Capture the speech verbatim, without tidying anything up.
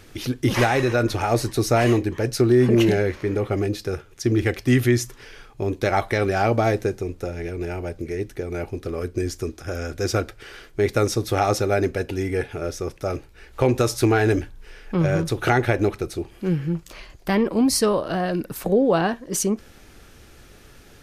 Ich, ich leide dann, zu Hause zu sein und im Bett zu liegen. Okay. Ich bin doch ein Mensch, der ziemlich aktiv ist und der auch gerne arbeitet und äh, gerne arbeiten geht, gerne auch unter Leuten ist. Und äh, deshalb, wenn ich dann so zu Hause allein im Bett liege, also dann kommt das zu meinem, mhm. äh, zur Krankheit noch dazu. Mhm. Dann umso ähm, froher sind